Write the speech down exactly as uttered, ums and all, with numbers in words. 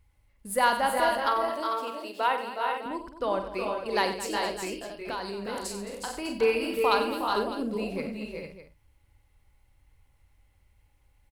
ਜ਼ਿਆਦਾਤਰ ਆਮਦਨ ਖੇਤੀਬਾੜੀ, ਮੁੱਖ ਤੌਰ ਤੇ ਇਲਾਇਚੀ ਅਤੇ ਕਾਲੀ ਮਿਰਚ ਅਤੇ ਡੇਅਰੀ ਫਾਰਮਿੰਗ ਤੋਂ ਹੁੰਦੀ ਹੈ।